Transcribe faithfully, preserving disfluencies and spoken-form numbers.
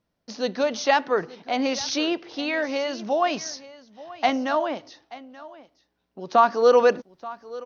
is the good shepherd, and his sheep hear his voice and know it. We'll talk a little bit